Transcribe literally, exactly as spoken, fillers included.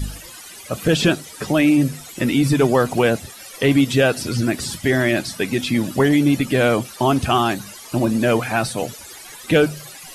Efficient, clean, and easy to work with, A V Jets is an experience that gets you where you need to go on time and with no hassle. Go